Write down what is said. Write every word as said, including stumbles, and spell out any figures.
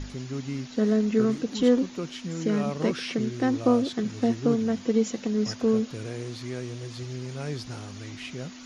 Jalan Jurong Kecil, Sian Tech Temple and Fairfield Methodist Secondary School.